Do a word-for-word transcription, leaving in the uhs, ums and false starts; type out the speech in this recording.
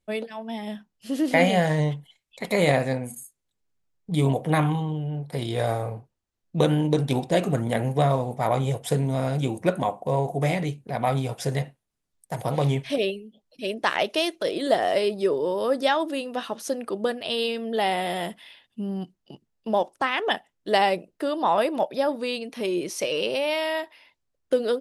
Ôi lâu mà. cái ờ, các cái ờ, dù một năm thì ờ, bên bên trường quốc tế của mình nhận vào vào bao nhiêu học sinh, ờ, dù lớp một của, của bé đi là bao nhiêu học sinh em, tầm khoảng bao nhiêu? Hiện hiện tại cái tỷ lệ giữa giáo viên và học sinh của bên em là m- một tám à, là cứ mỗi một giáo viên thì sẽ tương ứng